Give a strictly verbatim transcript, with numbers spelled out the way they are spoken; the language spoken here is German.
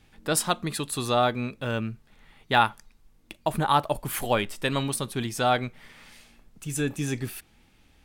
Das hat mich sozusagen, ähm, ja, auf eine Art auch gefreut. Denn man muss natürlich sagen, diese, diese Gefühle